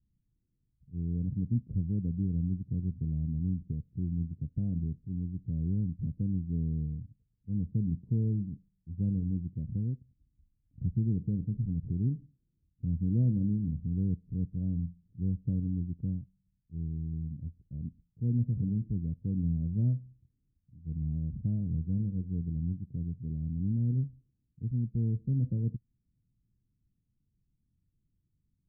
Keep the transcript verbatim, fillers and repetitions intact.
אנחנו נותנים כבוד אדיר למוזיקה הזאת ולאמנים שיצאו מוזיקה פעם ויצאו מוזיקה היום. מבחינתנו זה לא נופל מכל ז'אנר מוזיקה אחרת. חשוב לי לציין לפני שאנחנו מתחילים, שאנחנו לא אמנים, אנחנו לא יוצרי טרנס, לא יצרנו מוזיקה. אז כל מה שאנחנו אומרים פה זה הכל מהאהבה ומהערכה לז'אנר הזה ולמוזיקה הזאת ולאמנים האלה. יש לנו פה שתי מטרות